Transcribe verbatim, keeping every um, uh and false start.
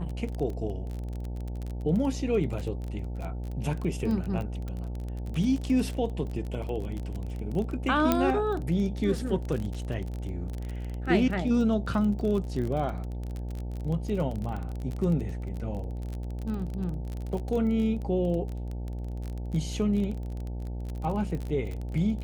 結構こう面白い場所っていうか、ざっくりしてるのはなんていうかな、B 級スポットって言った方がいいと思うんですけど、僕的な B 級スポットに行きたいっていう、A 級の観光地はもちろんまあ行くんですけど、うんうん、そこにこう一緒に合わせて B